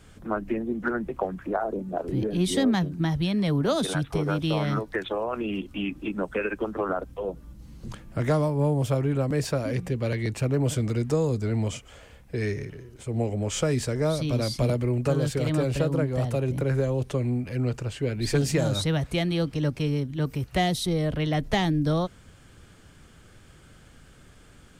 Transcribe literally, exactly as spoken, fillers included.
más bien simplemente confiar en la vida. Eso es más, más bien neurosis, te diría. Son lo que son y, y, y no querer controlar todo. Acá vamos a abrir la mesa este para que charlemos entre todos. Tenemos, eh, somos como seis acá, sí, para, sí. para preguntarle todos a Sebastián Yatra, que va a estar el tres de agosto en, en nuestra ciudad. Licenciada. Sí, no, Sebastián, digo que lo que, lo que estás eh, relatando...